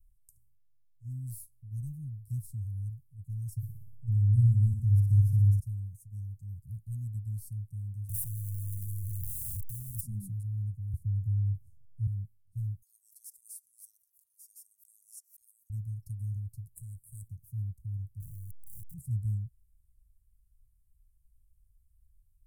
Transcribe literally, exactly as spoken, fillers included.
use whatever gifts you had, regardless of, you know, where you want those gifts to, to be able to, like, I, I need to do something, there's a family around me, or I want to see shows, I want to glorify God, um, you know, how you just kind of smooth out that process and bring everybody back together to kind of create that final product that will hopefully be